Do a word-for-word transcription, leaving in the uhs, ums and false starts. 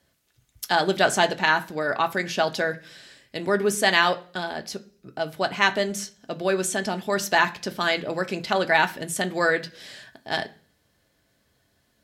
uh, lived outside the path were offering shelter, and word was sent out uh, to, of what happened. A boy was sent on horseback to find a working telegraph and send word uh,